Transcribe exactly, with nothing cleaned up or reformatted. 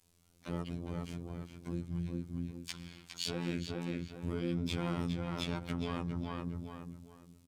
Happy wife, leave me, leave me. Say, say, Rain John, chapter one, one, one, one.